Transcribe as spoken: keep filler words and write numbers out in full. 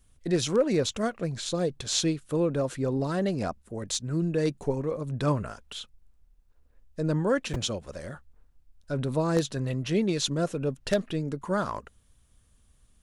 It is really a startling sight to see Philadelphia lining up for its noonday quota of donuts. And the merchants over there have devised an ingenious method of tempting the crowd.